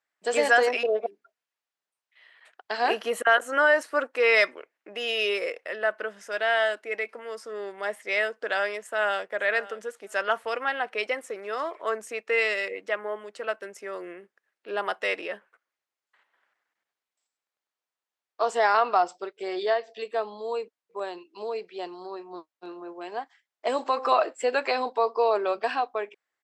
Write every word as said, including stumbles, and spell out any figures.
Entonces, quizás, estoy... y, y quizás no es porque di, la profesora tiene como su maestría y doctorado en esa carrera, entonces quizás la forma en la que ella enseñó o en sí te llamó mucho la atención la materia. O sea, ambas, porque ella explica muy buen, muy bien, muy, muy, muy buena. Es un poco, siento que es un poco loca porque